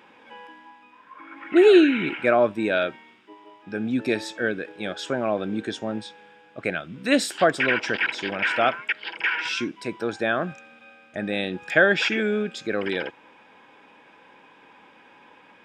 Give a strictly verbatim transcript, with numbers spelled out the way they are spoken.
Whee! Get all of the uh, the mucus, or the, you know, swing on all the mucus ones. Okay, now this part's a little tricky, so you want to stop, shoot, take those down, and then parachute to get over the other.